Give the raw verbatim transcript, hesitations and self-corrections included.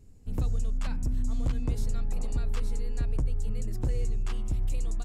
Ain't fuck with no thoughts. I'm on a mission, I'm painting my vision, and I be thinking, and it's clear to me. Can't nobody